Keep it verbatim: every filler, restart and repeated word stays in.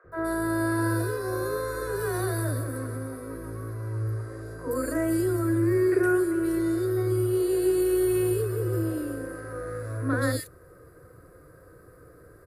குறையொன்றுமில்லை.